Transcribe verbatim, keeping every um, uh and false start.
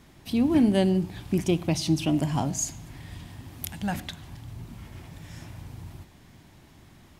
Few, and then we'll take questions from the House. I'd love to.